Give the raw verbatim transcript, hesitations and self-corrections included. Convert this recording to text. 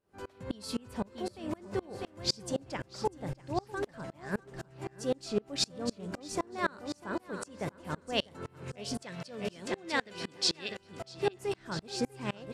必须从烘焙温度、时间掌控等多方考量，坚持不使用人工香料、防腐剂等调味，而是讲究原物料的品质，用最好的食材